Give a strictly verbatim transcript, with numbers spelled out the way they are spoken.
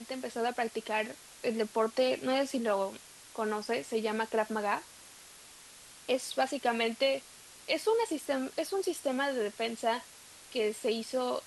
he empezado a practicar el deporte, no sé si lo conoces, se llama Krav Maga. Es básicamente, es, una sistem- es un sistema de defensa que se hizo